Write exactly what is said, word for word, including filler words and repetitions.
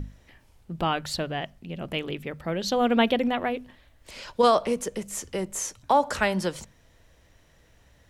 bugs so that, you know, they leave your produce alone. Am I getting that right? Well, it's it's it's all kinds of